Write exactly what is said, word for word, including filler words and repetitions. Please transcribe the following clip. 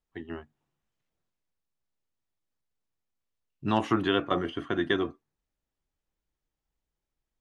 entre guillemets. Non, je te le dirai pas, mais je te ferai des cadeaux.